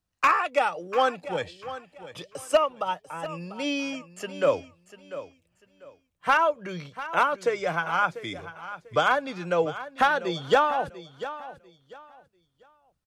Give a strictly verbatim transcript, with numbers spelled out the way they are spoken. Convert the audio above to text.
I got one I got question. One question. Somebody, Somebody I need, I need to know. To know. How do you, how I'll do, tell you how, I'll I, feel, how I feel, but I need to know, how, how do y'all, y'all